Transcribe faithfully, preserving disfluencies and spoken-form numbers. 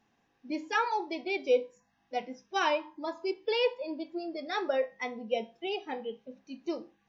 The sum of the digits, that is five, must be placed in between the number and we get three hundred fifty-two.